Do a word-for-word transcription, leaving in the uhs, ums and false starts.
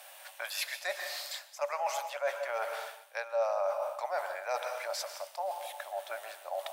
de discuter. Simplement, je dirais qu'elle a, quand même, elle est là depuis un certain temps, puisque en deux mille, entre